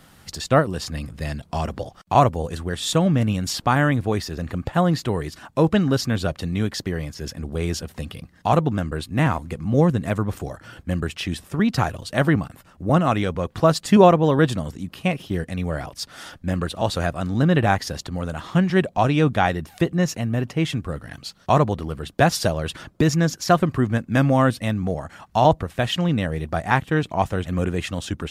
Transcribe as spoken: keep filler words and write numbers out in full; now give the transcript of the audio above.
is to start listening than Audible. Audible is where so many inspiring voices and compelling stories open listeners up to new experiences and ways of thinking. Audible members now get more than ever before. Members choose three titles every month, one audiobook plus two Audible originals that you can't hear anywhere else. Members also have unlimited access to more than one hundred audio-guided fitness and meditation programs. Audible delivers bestsellers, business, self-improvement, memoirs, and more, all professionally narrated by actors, authors, and motivational superstars.